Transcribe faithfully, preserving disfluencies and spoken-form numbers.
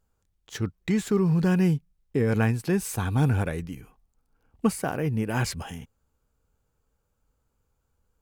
छुट्टी सुरु हुँदा नै एयरलाइन्सले सामान हराइदियो। म साह्रै निराश भएँ।